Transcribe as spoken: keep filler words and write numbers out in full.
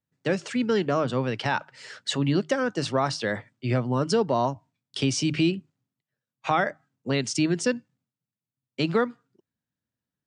They're three million dollars over the cap. So when you look down at this roster, you have Lonzo Ball, K C P, Hart, Lance Stevenson, Ingram,